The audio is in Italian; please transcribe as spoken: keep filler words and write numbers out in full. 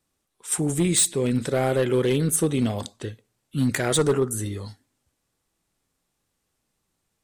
Fu visto entrare Lorenzo di notte, in casa dello zio.